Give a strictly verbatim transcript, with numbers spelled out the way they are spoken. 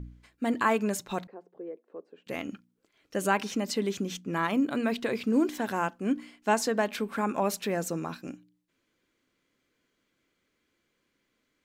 mein eigenes Podcast-Projekt vorzustellen. Da sage ich natürlich nicht nein und möchte euch nun verraten, was wir bei True Crime Austria so machen.